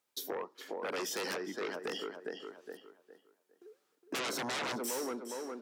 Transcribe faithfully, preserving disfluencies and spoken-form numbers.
for that I say happy birthday. There was a moment, a moment, a moment.